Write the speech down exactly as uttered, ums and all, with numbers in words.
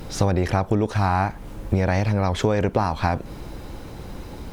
สวัสดีครับคุณลูกค้ามีอะไรให้ทางเราช่วยหรือเปล่าครับ